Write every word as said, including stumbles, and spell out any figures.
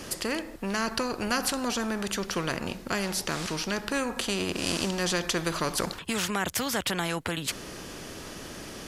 na to, na co możemy być uczuleni. A więc tam różne pyłki i inne rzeczy wychodzą. Już w marcu zaczynają pylić